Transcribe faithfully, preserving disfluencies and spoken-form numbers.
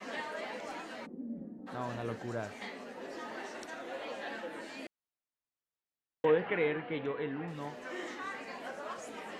No, una locura. ¿Puedes creer que yo el uno